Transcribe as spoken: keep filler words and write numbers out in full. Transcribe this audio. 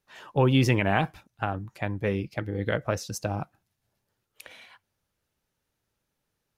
or using an app um, can be can be a great place to start.